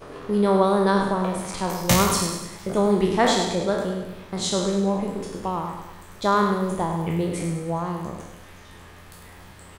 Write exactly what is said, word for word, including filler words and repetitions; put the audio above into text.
We know well enough why Missus Calvin wants her. It's only because she's good looking, and she'll bring more people to the bar. John knows that, and it makes him wild.